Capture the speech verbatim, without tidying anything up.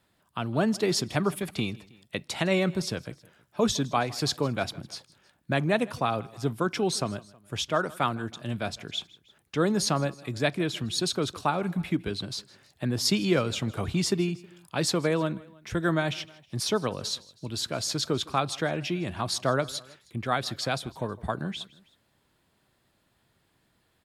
on Wednesday, September fifteenth at ten a.m. Pacific, hosted by Cisco Investments. Magnetic Cloud is a virtual summit for startup founders and investors. During the summit, executives from Cisco's cloud and compute business and the C E Os from Cohesity, Isovalent, TriggerMesh, and Serverless will discuss Cisco's cloud strategy and how startups can drive success with corporate partners.